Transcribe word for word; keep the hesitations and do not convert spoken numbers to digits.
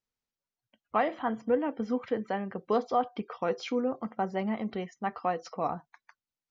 Rolf Hans Müller besuchte in seinem Geburtsort die Kreuzschule und war Sänger im Dresdner Kreuzchor.